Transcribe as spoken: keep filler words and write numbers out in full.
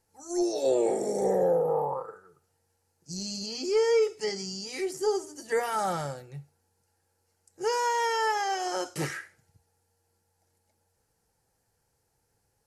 Roar! Yay, Betty, you're so strong. Ah!